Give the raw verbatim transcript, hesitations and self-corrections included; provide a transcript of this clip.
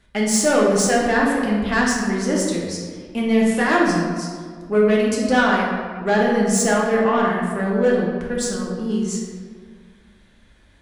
And so the South African passive resistors, in their thousands, were ready to die rather than sell their honor for a little personal ease.